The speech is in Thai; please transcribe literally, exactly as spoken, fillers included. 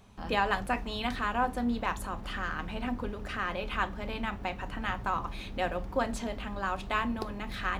เดี๋ยวหลังจากนี้นะคะเราจะมีแบบสอบถามให้ทางคุณลูกค้าได้ทำเพื่อได้นำไปพัฒนาต่อเดี๋ยวรบกวนเชิญทาง lounge ด้านนู้นนะคะ